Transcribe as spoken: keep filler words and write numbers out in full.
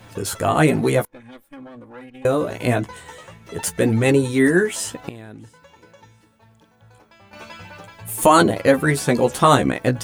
this guy, and we have to have him on the radio, and it's been many years, and fun every single time. And